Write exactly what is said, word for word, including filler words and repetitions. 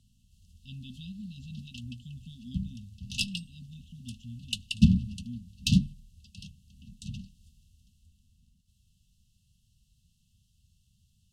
and the driver doesn't have a booking fee either. How would I be sure the driver is paying the bill?